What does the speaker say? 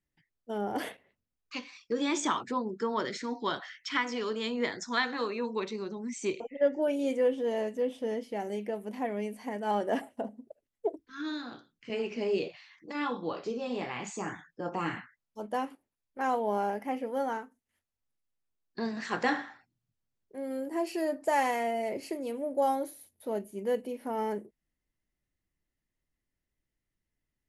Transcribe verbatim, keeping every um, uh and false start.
呃，有点小众，跟我的生活差距有点远，从来没有用过这个东西我是故意就是就是选了一个不太容易猜到的。啊。可以可以，那我这边也来想一个吧。好的，那我开始问了。嗯，好的。嗯，它是在是你目光所及的地方